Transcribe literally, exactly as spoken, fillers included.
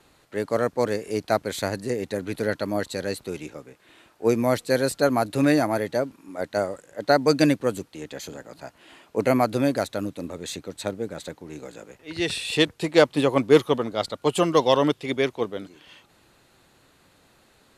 Spray করার পরে এই তাপের সাহায্যে এটার ভিতরে একটা ময়েশ্চারাইজ তৈরি হবে। ওই ময়েশ্চারাইজটার মাধ্যমেই আমার এটা একটা একটা বৈজ্ঞানিক প্রযুক্তি, এটা সোজা কথা। ওটার মাধ্যমে গাছটা নতুনভাবে শিকড় ছাড়বে, গাছটা কুড়ি গজাবে। এই যে শেড থেকে আপনি যখন বের করবেন গাছটা, প্রচণ্ড গরমের থেকে বের করবেন,